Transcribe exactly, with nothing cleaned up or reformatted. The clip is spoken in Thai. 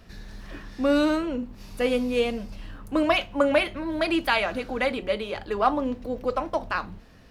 มึงใจเย็นๆมึงไม่มึงไม่มึงไม่ดีใจเหรอที่กูได้ดิบได้ดีอะหรือว่ามึงกูกูต้องตกต่ำ